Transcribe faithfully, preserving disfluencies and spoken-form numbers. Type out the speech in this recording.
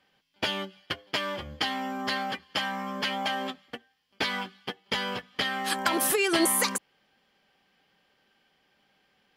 I'm feeling sexy.